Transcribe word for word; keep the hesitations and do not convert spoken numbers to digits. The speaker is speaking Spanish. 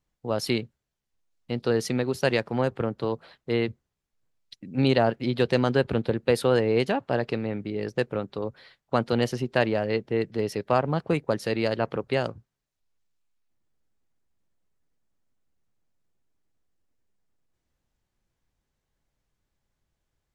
o así. Entonces sí me gustaría como de pronto eh, mirar y yo te mando de pronto el peso de ella para que me envíes de pronto cuánto necesitaría de, de, de ese fármaco y cuál sería el apropiado.